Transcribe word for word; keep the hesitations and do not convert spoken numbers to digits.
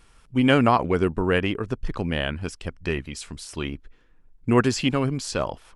We know not whether Baretti or the pickle man has kept Davies from sleep, nor does he know himself